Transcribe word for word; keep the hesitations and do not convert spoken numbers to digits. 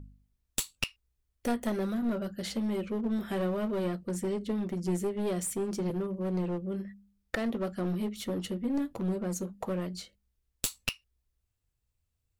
Taata na maama bakashemererwa obu omuhara waabo yaakozire gye omu bigyezi ebi yaasingire n'obubonero buna kandi bakamuha ebicoco bina kumwebaza okukora gye.